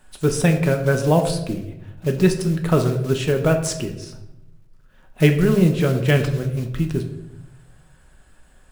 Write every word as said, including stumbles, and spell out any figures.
Svysenka Veslovsky, a distant cousin of the Sherbatskys. A brilliant young gentleman in Petersburg